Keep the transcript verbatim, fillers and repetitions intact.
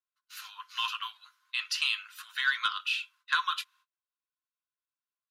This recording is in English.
for not at all, and ten for very much. How much